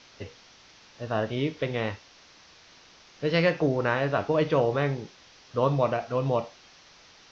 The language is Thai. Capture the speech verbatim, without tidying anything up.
ไอ้สารนี้เป็นไงไม่ใช่แค่กูนะไอ้สัตว์พวกไอ้โจแม่งโดนหมดอะโดนหมด